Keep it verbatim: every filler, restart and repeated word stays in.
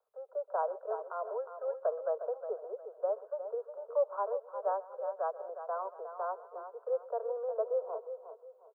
के कार्यक्रम आमूल चूल परिवर्तन के लिए वैश्विक दृष्टि को भारत की राष्ट्रीय प्राथमिकताओं के साथ एकीकृत करने में लगे हैं।